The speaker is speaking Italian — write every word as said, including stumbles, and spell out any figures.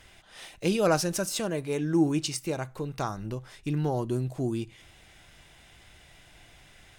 E io ho la sensazione che lui ci stia raccontando il modo in cui